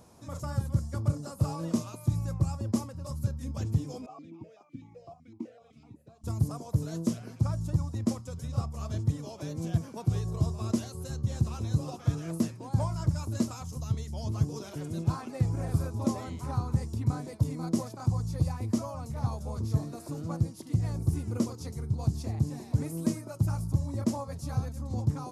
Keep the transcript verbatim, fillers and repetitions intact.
Samo sreće, kad će ljudi početi da prave pivo veće. Od litro dvadeset, jedanaest do pedeset. Ona kasetašu da mi voda gude reset. A ne prezentovan kao nekima, nekima ko šta hoće, ja ih rolan kao voće. Da su upadnički em si brvoće grgloće. Misli da carstvo mu je poveće, ali trulo kao